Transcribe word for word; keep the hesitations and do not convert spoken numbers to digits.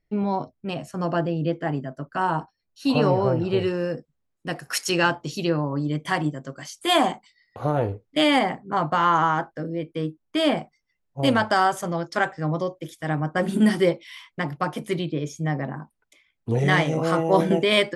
もね、その場で入れたりだとか、肥はい料を入れはいはい。る、なんか口があって肥料を入れたりだとかして、はい。で、まあ、バーっと植えていって、で、まはたそのトラックが戻ってきたら、またみんなで、なんかバケツリレーしながら、苗を運んい。ええでと